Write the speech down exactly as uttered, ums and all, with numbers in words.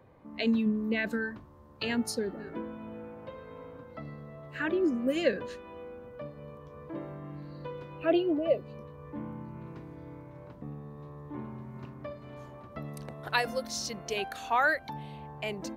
and you never answer them? How do you live? How do you live? I've looked to Descartes and